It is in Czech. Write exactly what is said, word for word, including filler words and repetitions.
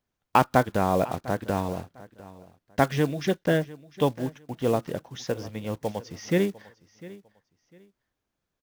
a tak dále a tak dále. Takže můžete to buď udělat, jak už jsem zmínil, pomocí Siri,